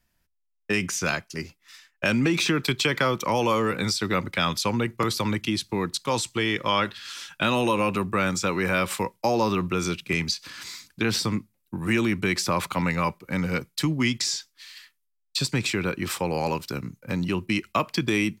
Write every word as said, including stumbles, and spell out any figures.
Exactly. And make sure to check out all our Instagram accounts. Omnic Post, Omnic Esports, Cosplay, Art, and all our other brands that we have for all other Blizzard games. There's some really big stuff coming up in uh, two weeks. Just make sure that you follow all of them and you'll be up to date